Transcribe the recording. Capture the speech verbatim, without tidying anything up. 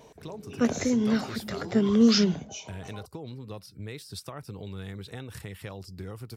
klanten te Wat krijgen. Wat nou toch dan нужен? Uh, en dat komt omdat de meeste startende ondernemers en geen geld durven te